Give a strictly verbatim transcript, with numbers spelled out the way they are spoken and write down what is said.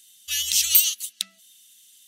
É um jogo.